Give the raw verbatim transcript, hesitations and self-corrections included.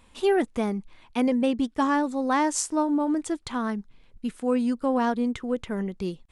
Hear it then, and it may beguile the last slow moments of time before you go out into eternity.